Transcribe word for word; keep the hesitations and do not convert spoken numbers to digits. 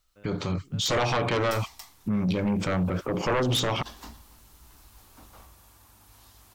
طيب بصراحة كده. مم، جميل فهمتك. طب خلاص بصراحة